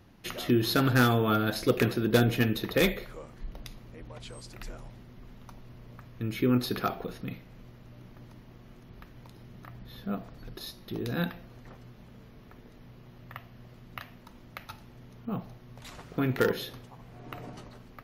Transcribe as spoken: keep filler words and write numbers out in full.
to somehow uh, slip into the dungeon to take. Ain't much else to tell. And she wants to talk with me. So let's do that. Oh, coin purse.